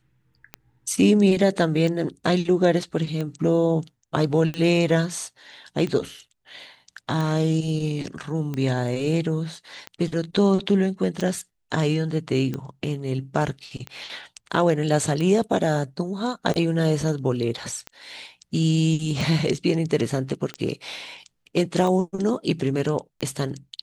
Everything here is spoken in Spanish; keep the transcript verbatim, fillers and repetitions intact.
Sí, mira, también hay lugares, por ejemplo, hay boleras, hay dos, hay rumbeaderos, pero todo tú lo encuentras ahí donde te digo, en el parque. Ah, bueno, en la salida para Tunja hay una de esas boleras y es bien interesante porque entra uno y primero están